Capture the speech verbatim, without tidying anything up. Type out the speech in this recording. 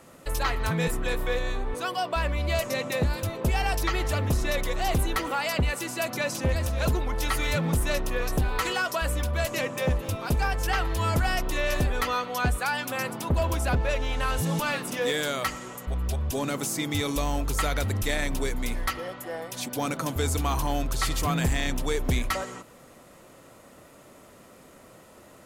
Side na me spliffy. So go buy me nye dede. Kiala to me chat me shake. Hey si mu haya ni asi shake shake. Egu mu chisu ye mu sete. Kila boy simpe dede. I got them already. Me mamu assignment. Muko busa penny na sumantie. Yeah. Won't ever see me alone, cause I got the gang with me. She wanna come visit my home, cause she tryna hang with me.